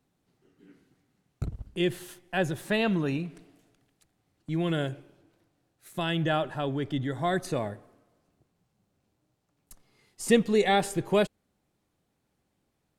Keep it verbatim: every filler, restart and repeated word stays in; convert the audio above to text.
If, as a family, you want to find out how wicked your hearts are, simply ask the question,